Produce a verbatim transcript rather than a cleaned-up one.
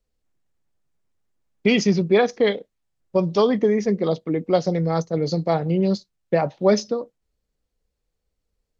Sí, si supieras que con todo y que dicen que las películas animadas tal vez son para niños, te apuesto